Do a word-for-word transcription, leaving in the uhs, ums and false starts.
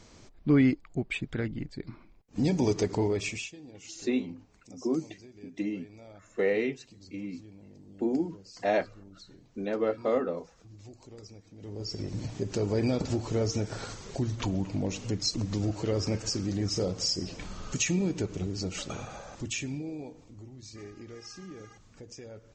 но и общей трагедии. Не было такого ощущения, что good D, Faith и P F never heard of. Двух разных мировоззрений. Это война двух разных культур, может быть, двух разных цивилизаций. Почему это произошло? Почему Грузия и Россия, хотя